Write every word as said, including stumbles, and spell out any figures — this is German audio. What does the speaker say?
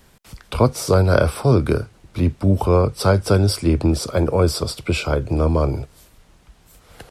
Trotz seiner Erfolge blieb Bucher Zeit seines Lebens ein äußerst bescheidener Mann.